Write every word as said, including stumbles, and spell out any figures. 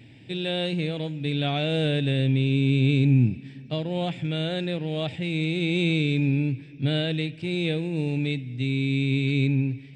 لله رب العالمين الرحمن الرحيم مالك يوم الدين